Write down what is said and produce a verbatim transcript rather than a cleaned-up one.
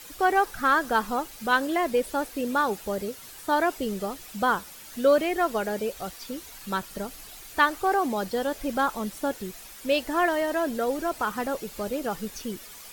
ଙ୍କର ଖାଁଗାହ ବାଂଲାଦେଶ ସୀମା ଉପରେ ସରପିଙ୍ଗ ବା ଲୋରେରଗଡ଼ରେ ଅଛି, ମାତ୍ର ତାଙ୍କର ମଜର ଥିବା ଅଂଶଟି ମେଘାଳୟର ଲଉର ପାହାଡ଼ ଉପରେ ରହିଛି ।